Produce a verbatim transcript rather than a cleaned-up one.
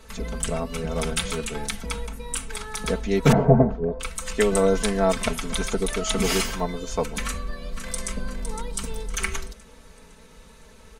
Co tam právě, já nevím, že by lepiej wszystkie uzależnienia od dwudziestego pierwszego wieku mamy ze sobą.